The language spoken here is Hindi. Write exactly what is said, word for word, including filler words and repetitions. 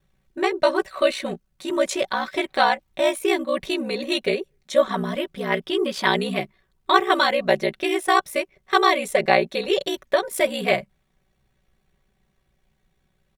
मैं बहुत खुश हूँ कि मुझे आख़िरकार ऐसी अंगूठी मिल ही गई जो हमारे प्यार की निशानी है और हमारे बजट के हिसाब से हमारी सगाई के लिए एकदम सही है।